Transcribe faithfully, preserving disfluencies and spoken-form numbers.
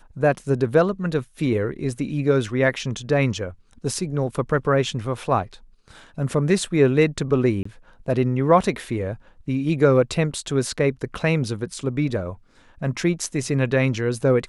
that the development of fear is the ego's reaction to danger, the signal for preparation for flight. And from this we are led to believe that in neurotic fear, the ego attempts to escape the claims of its libido, and treats this inner danger as though it